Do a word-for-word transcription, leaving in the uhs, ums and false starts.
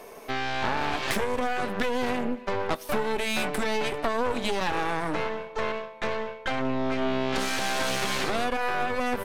I could have been a footy great, oh yeah, but I left